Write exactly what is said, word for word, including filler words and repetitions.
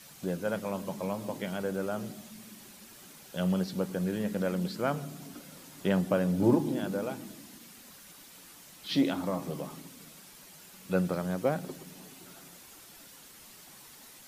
Di antara kelompok-kelompok yang ada dalam yang menisbatkan dirinya ke dalam Islam, yang paling buruknya adalah Syiah Rafidhah. Dan ternyata